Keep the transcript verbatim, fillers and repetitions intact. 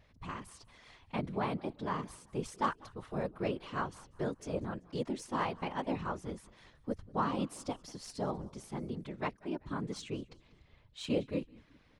passed, and when at last they stopped before a great house built in on either side by other houses, with wide steps of stone descending directly upon the street, she agreed,